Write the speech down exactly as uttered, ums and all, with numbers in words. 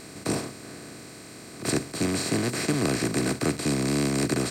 Předtím si nevšimla, že by naproti ní někdo